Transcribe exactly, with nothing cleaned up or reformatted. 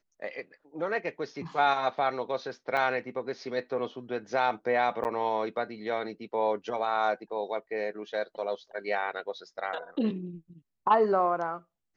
Eh, non è che questi qua fanno cose strane, tipo che si mettono su due zampe e aprono i padiglioni tipo Giova, tipo qualche lucertola australiana, cose strane, no? Allora.